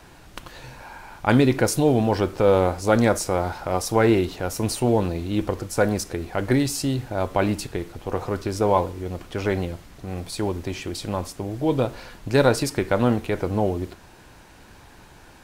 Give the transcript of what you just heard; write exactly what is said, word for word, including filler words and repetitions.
Америка снова может заняться своей санкционной и протекционистской агрессией, политикой, которая характеризовала ее на протяжении всего две тысячи восемнадцатого года. Для российской экономики это новый вид.